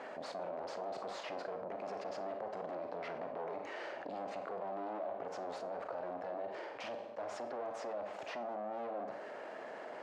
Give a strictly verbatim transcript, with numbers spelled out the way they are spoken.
smerom na Slovensko z Čínskej republiky zatiaľ sa nepotvrdili to, že by boli infikovaní a predsa zostávajú v karanténe. Čiže tá situácia v Číne nie je len